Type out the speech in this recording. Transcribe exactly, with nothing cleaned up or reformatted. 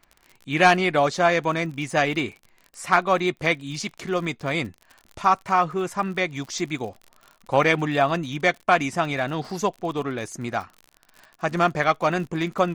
이란이 러시아에 보낸 미사일이 사거리 백이십 킬로미터인 파타흐 삼백육십이고 거래 물량은 이백 발 이상이라는 후속 보도를 냈습니다. 하지만 백악관은 블링컨